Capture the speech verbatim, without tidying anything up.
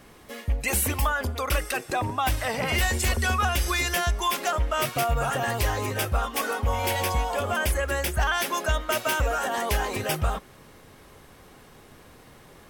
Desimanto rekatama ehe Yechito bakwila kugamba baba Banajayila bamulomo Yechito basebesa kugamba baba Banajayila bamulomo